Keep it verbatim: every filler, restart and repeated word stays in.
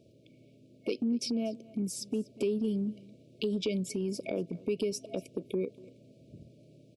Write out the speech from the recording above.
The internet and speed dating agencies are the biggest of the group.